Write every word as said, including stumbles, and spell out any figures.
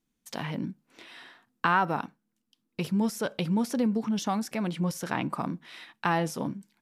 dahin. Aber ich musste, ich musste dem Buch eine Chance geben und ich musste reinkommen. Also,